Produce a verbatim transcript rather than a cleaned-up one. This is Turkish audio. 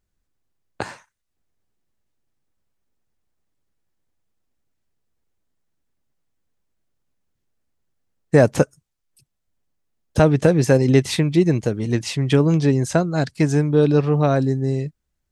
Ya ta- tabii tabii sen iletişimciydin tabii. İletişimci olunca insan herkesin böyle ruh halini.